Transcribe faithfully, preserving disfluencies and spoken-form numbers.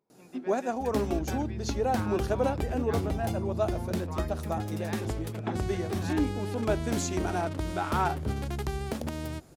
وهذا هو الموجود باش يراكموا الخبرة، لأنه ربما الوظائف التي تخضع إلى التسويق الحزبية تجي ثم تمشي معناها مع